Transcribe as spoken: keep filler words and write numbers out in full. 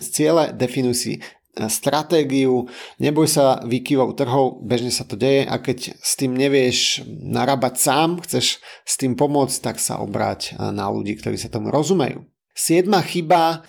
ciele, definuj si stratégiu, neboj sa výkyvov trhov, bežne sa to deje a keď s tým nevieš narábať sám, chceš s tým pomôcť, tak sa obráť na ľudí, ktorí sa tomu rozumejú. Siedma chyba